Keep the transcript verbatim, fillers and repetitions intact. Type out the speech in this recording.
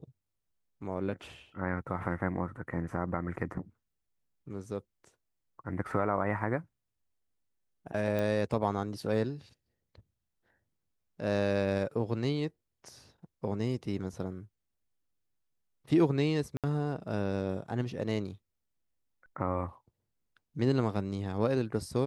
ما اقولكش. ايوه تحفة، انا فاهم قصدك، يعني ساعات بعمل كده. بالظبط. عندك سؤال او اي حاجة؟ آه طبعا عندي سؤال. آه اغنية اغنية ايه مثلا؟ في اغنية اسمها آه انا مش اناني. اه. مين اللي مغنيها؟ وائل الجسار